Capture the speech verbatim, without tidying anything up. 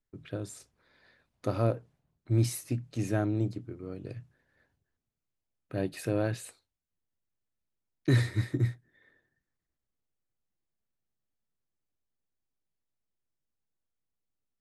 Biraz daha mistik, gizemli gibi böyle. Belki seversin.